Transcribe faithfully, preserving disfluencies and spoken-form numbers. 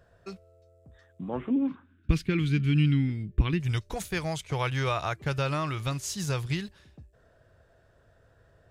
Bonjour. Pascal, vous êtes venu nous parler d'une conférence qui aura lieu à, à Cadalin le vingt-six avril.